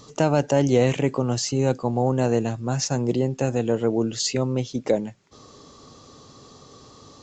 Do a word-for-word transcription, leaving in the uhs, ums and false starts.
Esta batalla es reconocida como una de las más sangrientas de la Revolución mexicana.